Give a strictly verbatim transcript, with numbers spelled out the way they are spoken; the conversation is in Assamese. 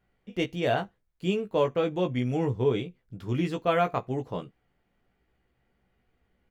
তেতিয়া কিং কৰ্তব্য বিমূঢ় হৈ ধূলি জোকাৰা কাপোৰখন